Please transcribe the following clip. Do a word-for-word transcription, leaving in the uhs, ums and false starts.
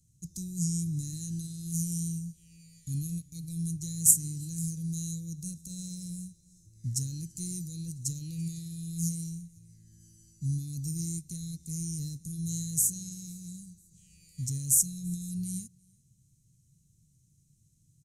तू ही मैं नाही, अनल अगम जैसे लहर में उदत, जल केवल जल माहे। माधवी क्या कही है प्रमेय ऐसा, जैसा मानिए